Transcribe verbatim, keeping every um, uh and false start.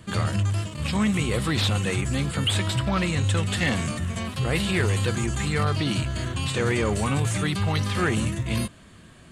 Join me every Sunday evening from six twenty until ten, right here at W P R B, Stereo one oh three point three in